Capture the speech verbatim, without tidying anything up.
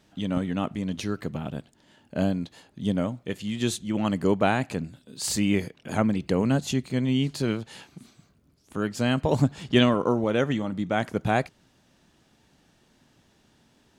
You know, you're not being a jerk about it. And, you know, if you just, you want to go back and see how many donuts you can eat, to, for example, you know, or, or whatever, you want to be back of the pack.